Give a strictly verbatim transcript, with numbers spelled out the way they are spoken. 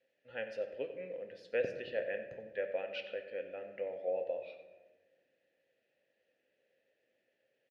Saarbrücken und ist westlicher Endpunkt der Bahnstrecke Landau–Rohrbach.